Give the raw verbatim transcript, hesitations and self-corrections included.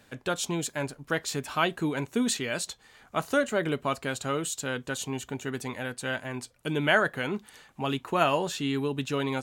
a Dutch news and Brexit haiku enthusiast, our third regular podcast host, uh, Dutch news contributing editor and an American, Molly Quell. She will be joining us